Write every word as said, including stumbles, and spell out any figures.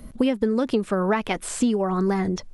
We have been looking for a wreck at sea or on land.